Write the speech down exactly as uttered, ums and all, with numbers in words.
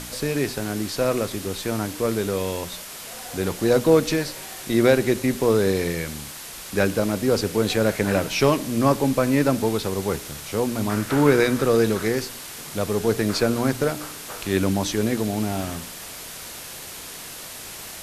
Hacer es analizar la situación actual de los, de los cuidacoches y ver qué tipo de, de alternativas se pueden llegar a generar. Yo no acompañé tampoco esa propuesta, yo me mantuve dentro de lo que es la propuesta inicial nuestra, que lo mocioné como una...